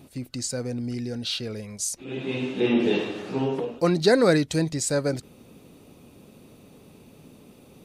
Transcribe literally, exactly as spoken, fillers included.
fifty-seven million shillings. On January twenty-seventh,